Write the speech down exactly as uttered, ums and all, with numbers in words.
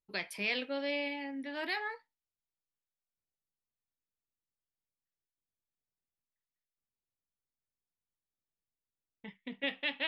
¿Tú cachai algo de, de dorama?